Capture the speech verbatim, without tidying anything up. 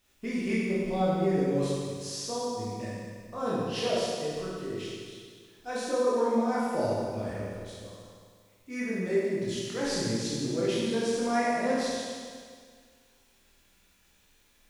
He heaped upon me the most insulting and unjust imprecations, as though it were my fault that my health was gone, even making distressing insinuations as to my ancestors.